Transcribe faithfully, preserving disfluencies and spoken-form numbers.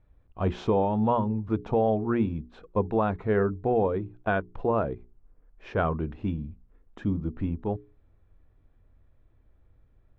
I saw among the tall reeds a black-haired boy at play, shouted he to the people.